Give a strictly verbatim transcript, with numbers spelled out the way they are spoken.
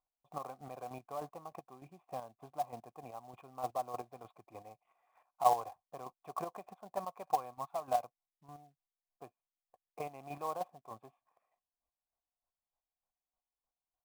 no, me remito al tema que tú dijiste antes, la gente tenía muchos más valores de los que tiene ahora. Pero yo creo que este es un tema que podemos hablar pues, en mil horas, entonces